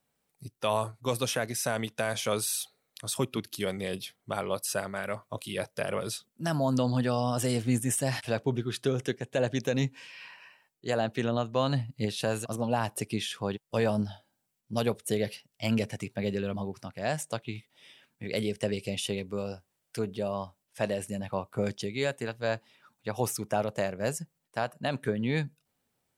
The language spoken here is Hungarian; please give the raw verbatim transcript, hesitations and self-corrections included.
itt a gazdasági számítás az, az hogy tud kijönni egy vállalat számára, aki ilyet tervez? Nem mondom, hogy az év biznisze, főleg publikus töltőket telepíteni jelen pillanatban, és ez azt gondolom látszik is, hogy olyan nagyobb cégek engedhetik meg egyelőre maguknak ezt, akik egyéb tevékenységekből tudja fedezni ennek a költségét, illetve hogy a hosszú távra tervez. Tehát nem könnyű.